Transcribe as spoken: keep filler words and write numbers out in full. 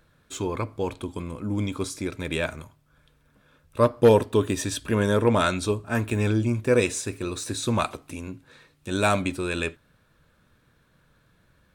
il suo rapporto con l'unico stirneriano. Rapporto che si esprime nel romanzo anche nell'interesse che lo stesso Martin, nell'ambito delle